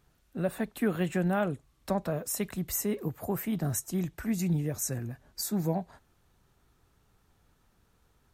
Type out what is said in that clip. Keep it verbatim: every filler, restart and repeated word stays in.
La facture régionale tend à s'éclipser au profit d'un style plus universel, souvent